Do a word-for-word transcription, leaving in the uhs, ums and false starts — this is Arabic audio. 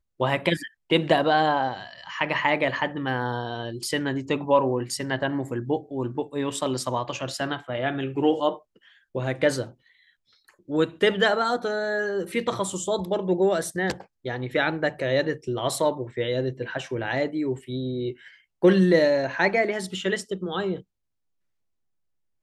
وهكذا. تبدأ بقى حاجة حاجة لحد ما السنة دي تكبر، والسنة تنمو في البق، والبق يوصل ل سبعتاشر سنة فيعمل جرو اب، وهكذا. وتبدأ بقى ت- في تخصصات برضو جوه أسنان. يعني في عندك عيادة العصب، وفي عيادة الحشو العادي، وفي كل حاجة ليها سبيشاليست معين.